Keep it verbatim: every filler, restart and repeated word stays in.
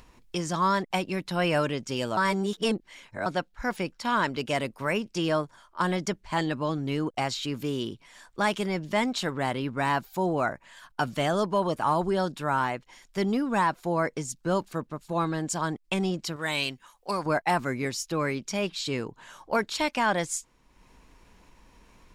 is on at your Toyota dealer. Find him or the perfect time to get a great deal on a dependable new S U V, like an adventure-ready RAV four. Available with all-wheel drive, the new RAV four is built for performance on any terrain or wherever your story takes you. Or check out a